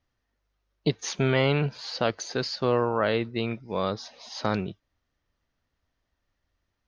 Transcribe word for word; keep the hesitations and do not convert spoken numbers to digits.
Its main successor riding was Sunit.